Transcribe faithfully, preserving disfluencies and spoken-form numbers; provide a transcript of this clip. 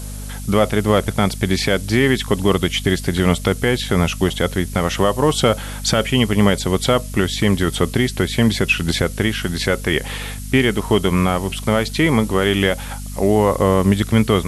два три два пятнадцать пятьдесят девять, код города четыреста девяносто пять. Наши гости ответят на ваши вопросы. Сообщение принимается в WhatsApp плюс семь девятьсот три сто семьдесят шестьдесят три шестьдесят три. Перед уходом на выпуск новостей мы говорили о медикаментозном